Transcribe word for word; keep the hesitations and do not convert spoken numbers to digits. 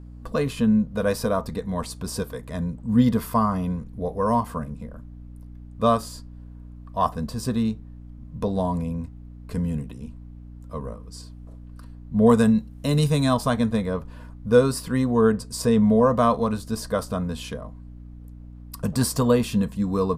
that I set out to get more specific and redefine what we're offering here. Thus, authenticity, belonging, community arose. More than anything else I can think of, those three words say more about what is discussed on this show. A distillation, if you will, of